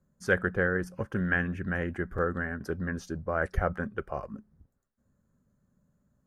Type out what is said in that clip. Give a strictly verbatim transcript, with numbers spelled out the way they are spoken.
Secretaries often manage major programs administered by a cabinet department.